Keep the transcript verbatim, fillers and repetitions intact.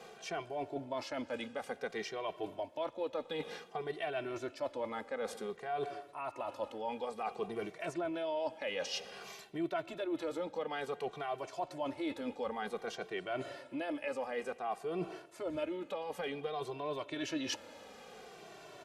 sem bankokban, sem pedig befektetési alapokban parkoltatni, hanem egy ellenőrzött csatornán keresztül kell átláthatóan gazdálkodni velük. Ez lenne a helyes. Miután kiderült, hogy az önkormányzatoknál, vagy hatvanhét önkormányzat esetében nem ez a helyzet áll fönn, fölmerült a fejünkben azonnal az a kérdés, hogy is